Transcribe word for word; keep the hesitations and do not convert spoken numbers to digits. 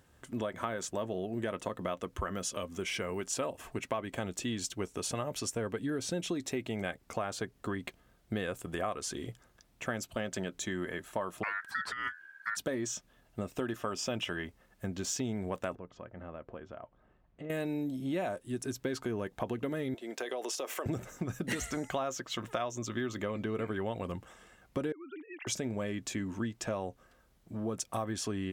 like highest level, we got to talk about the premise of the show itself, which Bobby kind of teased with the synopsis there. But you're essentially taking that classic Greek myth of the Odyssey, transplanting it to a far-flung space in the thirty-first century, and just seeing what that looks like and how that plays out. And yeah, it's, it's basically like public domain. You can take all the stuff from the, the distant classics from thousands of years ago and do whatever you want with them. But it's an interesting way to retell what's obviously